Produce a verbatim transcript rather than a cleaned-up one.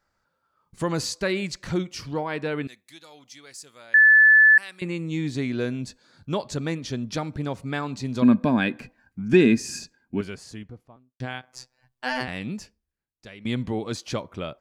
From a stagecoach rider in the good old U S of A, slamming in New Zealand, not to mention jumping off mountains on a bike, this was a super fun chat. And Damien brought us chocolate.